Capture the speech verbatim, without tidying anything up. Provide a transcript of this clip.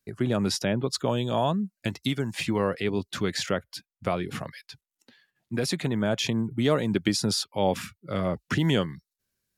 really understand what's going on, and even fewer are able to extract value from it. And as you can imagine, we are in the business of uh, premium